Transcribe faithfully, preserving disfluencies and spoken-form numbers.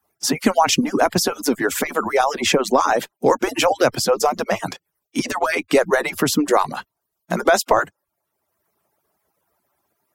so you can watch new episodes of your favorite reality shows live or binge old episodes on demand. Either way, get ready for some drama. And the best part?